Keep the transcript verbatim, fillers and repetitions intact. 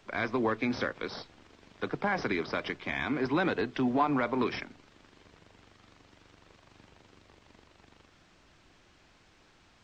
as the working surface, the capacity of such a cam is limited to one revolution.